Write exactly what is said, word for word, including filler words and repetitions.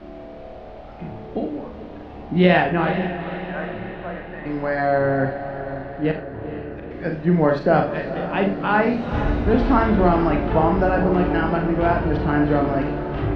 Four. Yeah, no, I think it's like a thing where, yeah, do more stuff. I, I, there's times where I'm like bummed that I've been like, nah, I'm not gonna go out, and there's times where I'm like,